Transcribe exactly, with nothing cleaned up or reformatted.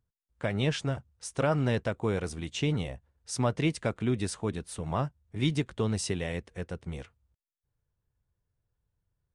Конечно, странное такое развлечение — смотреть, как люди сходят с ума, видя, кто населяет этот мир.